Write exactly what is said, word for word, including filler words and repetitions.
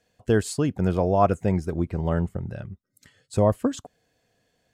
their sleep, and there's a lot of things that we can learn from them. So our first